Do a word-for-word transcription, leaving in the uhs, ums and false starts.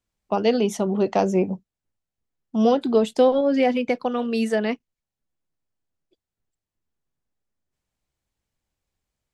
Uma delícia o hambúrguer caseiro. Muito gostoso e a gente economiza, né?